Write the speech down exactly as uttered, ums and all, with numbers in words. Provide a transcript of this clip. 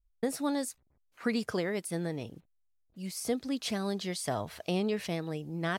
This one is pretty clear. It's in the name. You simply challenge yourself and your family not